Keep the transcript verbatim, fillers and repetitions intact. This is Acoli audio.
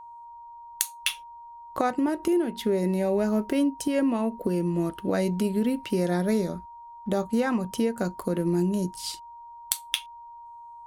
Kot matin ocwer-ni oweko piny tye ma okwe mot wa i digri pyera aryo dok yamo tye ka kodo mangich.